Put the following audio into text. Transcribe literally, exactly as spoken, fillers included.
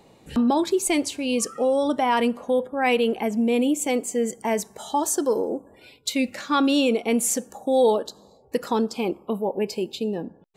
Multisensory is all about incorporating as many senses as possible to come in and support the content of what we're teaching them.